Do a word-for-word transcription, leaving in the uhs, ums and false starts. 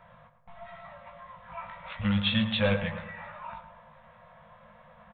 Включи Чапик.